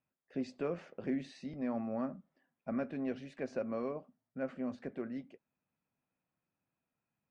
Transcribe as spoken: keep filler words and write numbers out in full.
Christophe réussit néanmoins à maintenir jusqu'à sa mort l'influence catholique.